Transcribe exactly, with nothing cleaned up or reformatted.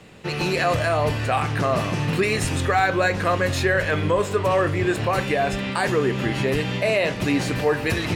E L L dot com. Please subscribe, like, comment, share, and most of all, review this podcast. I'd really appreciate it. And please support Vintage